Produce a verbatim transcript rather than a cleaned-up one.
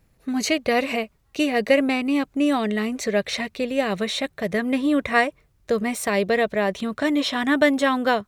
मुझे डर है कि अगर मैंने अपनी ऑनलाइन सुरक्षा के लिए आवश्यक कदम नहीं उठाए तो मैं साइबर अपराधियों का निशाना बन जाऊँगा।